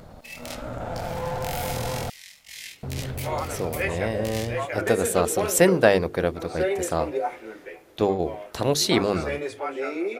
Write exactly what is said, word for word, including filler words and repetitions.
そうね。あ、たださ、その仙台のクラブとか行ってさ、どう楽しいもんなの？